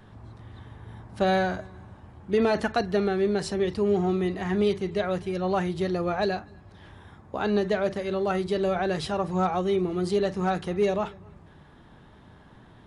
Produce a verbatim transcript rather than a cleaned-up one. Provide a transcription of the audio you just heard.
فبما تقدم مما سمعتموه من أهمية الدعوة إلى الله جل وعلا، وأن الدعوة إلى الله جل وعلا شرفها عظيم ومنزلتها كبيرة،